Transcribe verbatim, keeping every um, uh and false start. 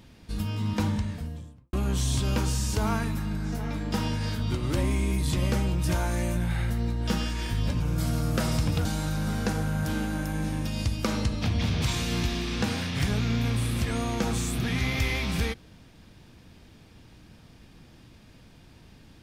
Push aside the raging tide and love rise. And if you'll speak the